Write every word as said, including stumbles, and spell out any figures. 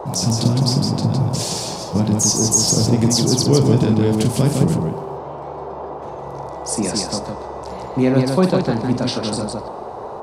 Sometimes, sometimes. But it's, it's, I think it's, it's worth it and we have to fight for it. Sziasztok! Mielőtt folytatnánk vitasorozat,